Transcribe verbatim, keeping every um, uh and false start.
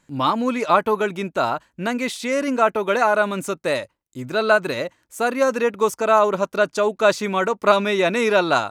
ಮಾಮೂಲಿ ಆಟೋಗಳ್ಗಿಂತ ನಂಗೆ ಶೇರಿಂಗ್ ಆಟೋಗಳೇ ಆರಾಮನ್ಸತ್ತೆ. ಇದ್ರಲ್ಲಾದ್ರೆ ಸರ್ಯಾದ್ ರೇಟ್ಗೋಸ್ಕರ ಅವ್ರ್ ಹತ್ರ ಚೌಕಾಶಿ ಮಾಡೋ ಪ್ರಮೇಯನೇ ಇರಲ್ಲ.